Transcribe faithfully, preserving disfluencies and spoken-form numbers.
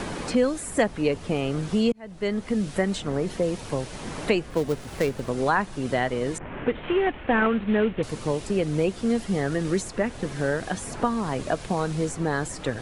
Till Sepia came, he had been conventionally faithful. Faithful with the faith of a lackey, that is. But she had found no difficulty in making of him, in respect of her, a spy upon his master.